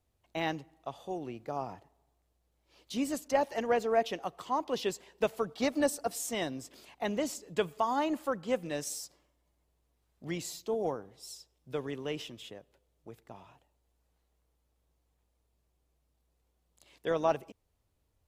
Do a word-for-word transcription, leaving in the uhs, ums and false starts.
and a holy God. Jesus' death and resurrection accomplishes the forgiveness of sins, and this divine forgiveness restores the relationship with God. There are a lot of